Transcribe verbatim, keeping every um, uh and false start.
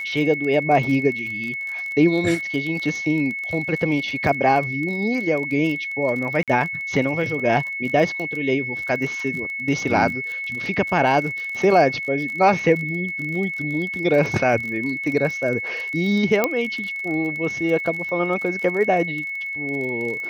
chega a doer a barriga de rir. Tem momentos que a gente, assim, completamente fica bravo e humilha alguém, tipo, ó, não vai dar, você não vai jogar, me dá esse controle aí, eu vou ficar desse, desse lado, tipo, fica parado, sei lá, tipo, a gente, nossa, é muito, muito, muito engraçado, velho, muito engraçado. E realmente, tipo, você acabou falando uma coisa que é verdade, tipo,